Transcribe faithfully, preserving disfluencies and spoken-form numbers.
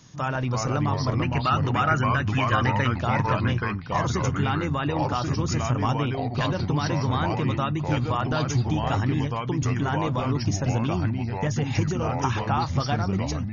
अलैहि वसल्लम आप मरने के बाद दोबारा जिंदा किए जाने का इनकार करने और उसे झुठलाने वाले उन काफिरों से फरमा दें कि अगर तुम्हारे गुमान के मुताबिक ये वादा झूठी कहानी है, तुम झुठलाने वालों की सरजमीन जैसे हिज्र और अहकाफ वगैरह में